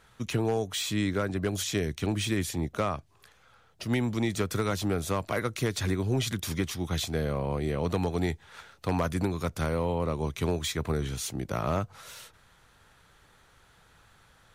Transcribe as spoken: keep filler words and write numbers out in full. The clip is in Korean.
경옥 씨가 이제 명수시에 경비실에 있으니까 주민분이 저 들어가시면서 빨갛게 잘 익은 홍시를 두 개 주고 가시네요. 예, 얻어먹으니 더 맛있는 것 같아요. 라고 경옥 씨가 보내주셨습니다.